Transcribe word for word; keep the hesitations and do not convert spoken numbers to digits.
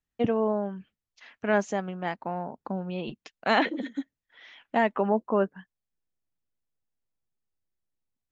Pero, pero no sé, a mí me da como, como miedito. Me da como cosa.